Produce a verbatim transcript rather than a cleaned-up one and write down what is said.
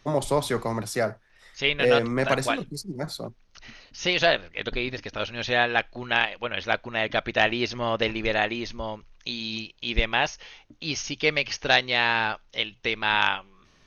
como socio comercial. Sí, no, no, Eh, me tal parece cual. loquísimo eso. Sí, o sea, es lo que dices, que Estados Unidos era la cuna, bueno, es la cuna del capitalismo, del liberalismo y, y demás. Y sí que me extraña el tema.